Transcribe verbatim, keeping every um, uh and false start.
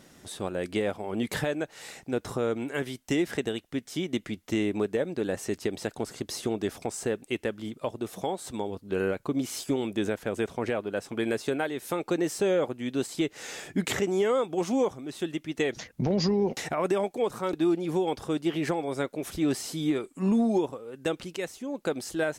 Sur la guerre en Ukraine, notre euh, invité, Frédéric Petit, député MoDem de la septième circonscription des Français établis hors de France, membre de la Commission des Affaires étrangères de l'Assemblée nationale et fin connaisseur du dossier ukrainien. Bonjour, monsieur le député. Bonjour. Alors, des rencontres hein, de haut niveau entre dirigeants dans un conflit aussi euh, lourd d'implications, comme cela